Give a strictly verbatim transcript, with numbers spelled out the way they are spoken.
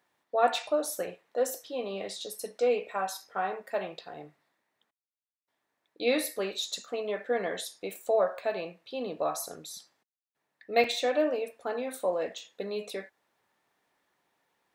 Watch closely. This peony is just a day past prime cutting time. Use bleach to clean your pruners before cutting peony blossoms. Make sure to leave plenty of foliage beneath your